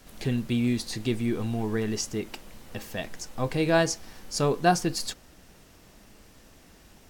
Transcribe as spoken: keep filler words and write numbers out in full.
can be used to give you a more realistic effect. Okay guys, so that's the tutorial.